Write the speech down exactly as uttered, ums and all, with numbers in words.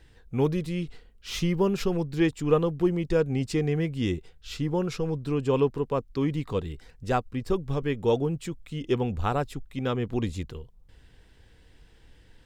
নদীটি শিবনসমুদ্রে চুরানব্বই মিটার নিচে নেমে গিয়ে শিবনসমুদ্র জলপ্রপাত তৈরি করে, যা পৃথকভাবে গগন চুক্কি এবং ভারা চুক্কি নামে পরিচিত।